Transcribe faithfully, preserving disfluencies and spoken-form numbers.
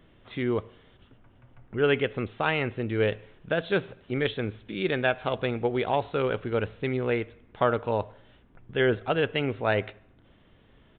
to really get some science into it, that's just emission speed, and that's helping. But we also, if we go to simulate particle, there's other things like